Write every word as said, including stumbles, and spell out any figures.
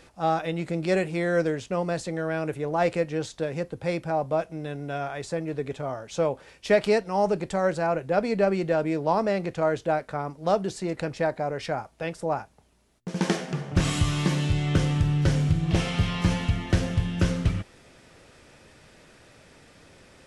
uh, and you can get it here. There's no messing around. If you like it, just uh, hit the PayPal button and uh, I send you the guitar. So check it and all the guitars out at w w w dot lawman guitars dot com. Love to see you come check out our shop. Thanks a lot.